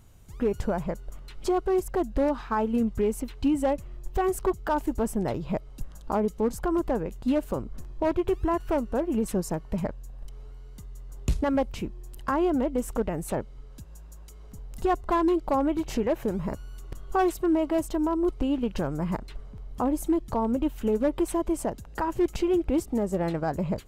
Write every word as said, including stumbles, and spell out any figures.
Create हुआ है, जहां पर इसका दो हाईली इंप्रेसिव टीजर फैंस को काफी पसंद आई है और रिपोर्ट्स का मुताबिक यह फिल्म ओटीटी प्लेटफॉर्म पर रिलीज हो सकता है। Number three, I M A disco dancer. ये अपकमिंग कॉमेडी थ्रिलर फिल्म है और इसमें mega star Mammootty lead role में है और इसमें कॉमेडी फ्लेवर के साथ ही साथ काफी थ्रिलिंग ट्विस्ट नजर आने वाले हैं।